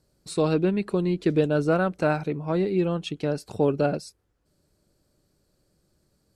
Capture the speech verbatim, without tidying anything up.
مصاحبه میکنی که به نظرم تحریم‌های ایران شکست خورده است.